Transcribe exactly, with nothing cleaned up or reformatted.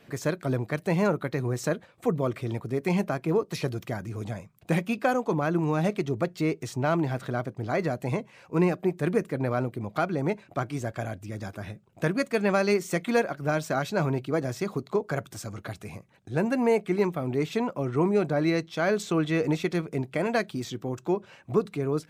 के सर कलम करते हैं और कटे हुए सर फुटबॉल खेलने को देते हैं ताकि वो तशद्दुद के आदी हो जाएं। तहकीकारों को मालूम हुआ है कि जो बच्चे इस नाम निहाद खिलाफत में लाए जाते हैं उन्हें अपनी तरबियत करने वालों के मुकाबले में पाकीज़ा करार दिया जाता है। तरबियत करने वाले सेक्युलर अक़दार से आशना होने की वजह से खुद को करप्ट तस्वुर करते हैं। लंदन में किलियम फाउंडेशन और रोमियो डालिया child soldier initiative in Canada की इस रिपोर्ट को बुध के रोज